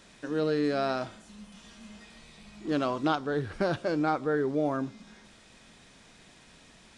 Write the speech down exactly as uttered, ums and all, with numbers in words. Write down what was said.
Really, uh, you know, not very, not very warm.